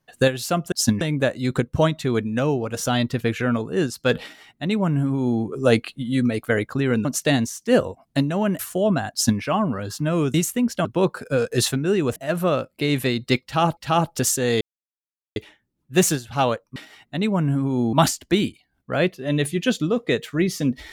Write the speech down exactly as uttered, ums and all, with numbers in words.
There's something that you could point to and know what a scientific journal is, but anyone who, like you make very clear, and don't stand still, and no one formats and genres, no, these things don't book uh, is familiar with, ever gave a diktat to say, this is how it, anyone who must be, right? And if you just look at recent